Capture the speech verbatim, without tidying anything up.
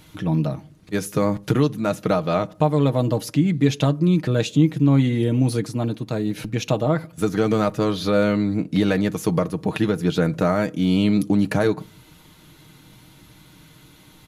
wygląda. Jest to trudna sprawa. Paweł Lewandowski, bieszczadnik, leśnik, no i muzyk znany tutaj w Bieszczadach. Ze względu na to, że jelenie to są bardzo płochliwe zwierzęta i unikają